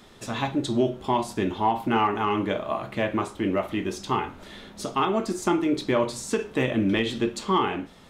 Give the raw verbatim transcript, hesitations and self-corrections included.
So I happened to walk past within half an hour, an hour and go, oh, okay, it must have been roughly this time. So I wanted something to be able to sit there and measure the time.